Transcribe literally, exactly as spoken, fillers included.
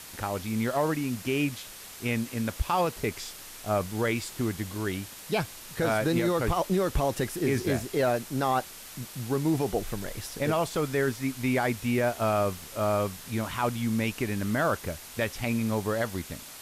ecology, and you're already engaged in, in the politics of race to a degree. Yeah, because uh, the New York know, New York politics is, is, is uh, not removable from race. And it, also there's the, the idea of, of, you know, how do you make it in America that's hanging over everything.